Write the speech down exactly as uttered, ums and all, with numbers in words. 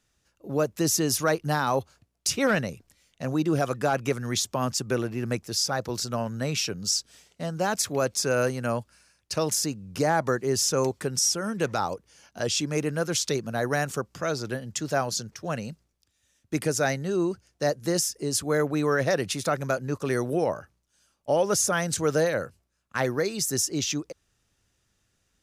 what this is right now, tyranny. And we do have a God-given responsibility to make disciples in all nations. And that's what, uh, you know, Tulsi Gabbard is so concerned about. Uh, she made another statement. I ran for president in two thousand twenty because I knew that this is where we were headed. She's talking about nuclear war. All the signs were there. I raised this issue